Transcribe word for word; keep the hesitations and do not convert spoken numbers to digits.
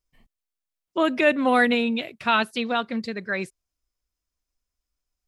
Well, good morning, Costi. Welcome to the Grace